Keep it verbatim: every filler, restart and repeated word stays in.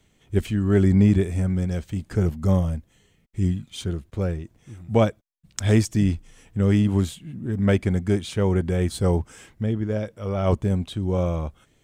if you really needed him and if he could have gone, he should have played. Mm-hmm. But Hasty, you know, he was making a good show today, so maybe that allowed them to uh,